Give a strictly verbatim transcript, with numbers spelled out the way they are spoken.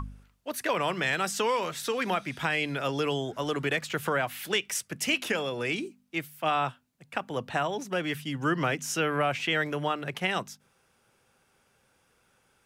What's going on, man? I saw saw we might be paying a little a little bit extra for our flicks, particularly if uh, a couple of pals, maybe a few roommates, are uh, sharing the one account.